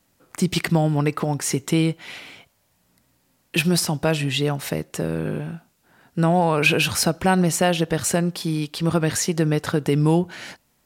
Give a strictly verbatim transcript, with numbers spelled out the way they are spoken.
typiquement mon éco-anxiété, je me sens pas jugée en fait. Euh, non, je, je reçois plein de messages de personnes qui, qui me remercient de mettre des mots